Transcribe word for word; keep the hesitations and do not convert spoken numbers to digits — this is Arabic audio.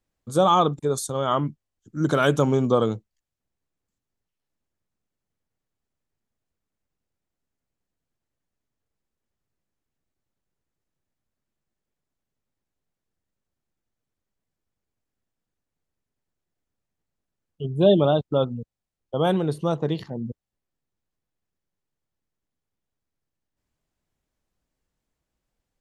زي العربي كده في الثانويه عامه، اللي كان عليه ثمانين درجه. ازاي ملهاش لازمه؟ كمان من اسمها تاريخ هندسه.